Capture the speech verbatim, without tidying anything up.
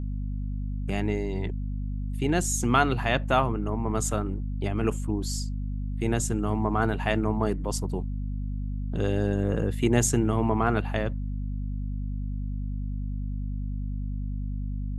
يعني في ناس معنى الحياة بتاعهم ان هم مثلا يعملوا فلوس، في ناس ان هم معنى الحياة ان هم يتبسطوا، آه، في ناس ان هم معنى الحياة